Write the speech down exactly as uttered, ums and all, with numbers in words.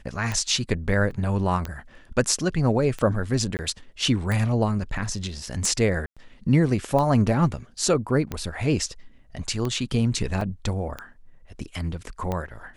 At last she could bear it no longer, but slipping away from her visitors, she ran along the passages and stairs, nearly falling down them, so great was her haste, until she came to that door at the end of the corridor.